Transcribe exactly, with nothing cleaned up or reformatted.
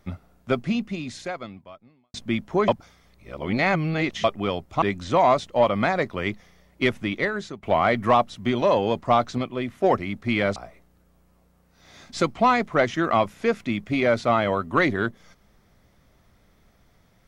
The P P seven button must be pushed up, but will pump exhaust automatically if the air supply drops below approximately forty P S I. Supply pressure of fifty P S I or greater